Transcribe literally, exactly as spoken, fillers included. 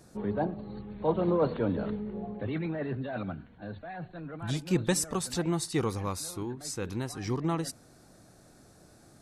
Díky bezprostřednosti rozhlasu se dnes žurnalist